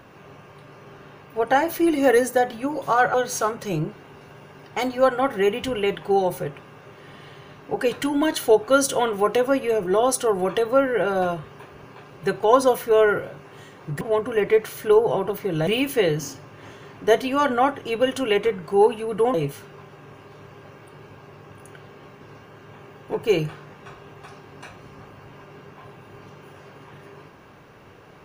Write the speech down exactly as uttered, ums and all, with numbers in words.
What I feel here is that you are something and you are not ready to let go of it. Okay, too much focused on whatever you have lost or whatever uh, the cause of your, you want to let it flow out of your life. Grief is that you are not able to let it go, you don't live. Okay.